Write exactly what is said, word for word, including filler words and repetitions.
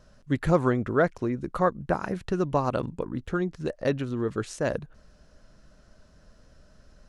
Recovering directly, the carp dived to the bottom, but returning to the edge of the river said,